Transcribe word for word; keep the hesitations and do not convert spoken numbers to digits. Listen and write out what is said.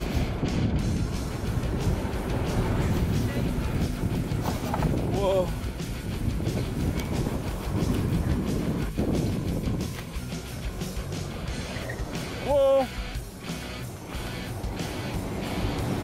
Whoa. Whoa.